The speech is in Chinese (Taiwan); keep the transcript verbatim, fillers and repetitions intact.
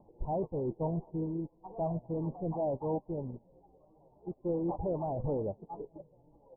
台北东区当天现在都变一堆特卖会了。